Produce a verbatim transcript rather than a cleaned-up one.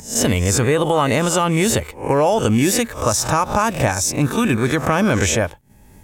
Listening is available on Amazon Music, or all the music plus top podcasts included with your Prime membership.